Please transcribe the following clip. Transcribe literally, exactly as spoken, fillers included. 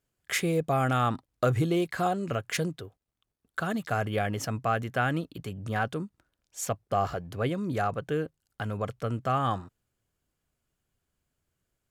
क्षेपाणाम् अभिलेखान् रक्षन्तु, कानि कार्याणि सम्पादितानि इति ज्ञातुं सप्ताहद्वयं यावत् अनुवर्तन्ताम्।